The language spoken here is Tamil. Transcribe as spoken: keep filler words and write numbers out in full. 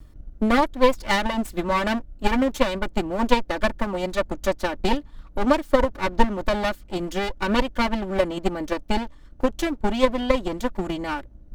நார்த் வெஸ்ட் ஏர்லைன்ஸ் விமானம் இருநூற்றி ஐம்பத்தி மூன்றை தகர்க்க முயன்ற குற்றச்சாட்டில் உமர் ஃபரூக் அப்துல் முதல்லப் இன்று அமெரிக்காவில் உள்ள நீதிமன்றத்தில் குற்றம் புரியவில்லை என்று கூறினார்.